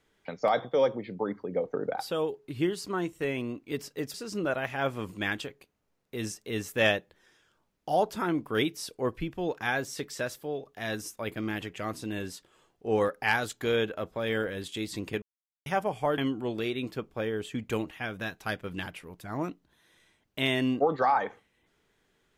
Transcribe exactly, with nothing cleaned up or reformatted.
And so I feel like we should briefly go through that. So here's my thing. It's it's criticism that I have of Magic is is that all-time greats or people as successful as like a Magic Johnson is, or as good a player as Jason Kidd, have a hard time relating to players who don't have that type of natural talent and or drive.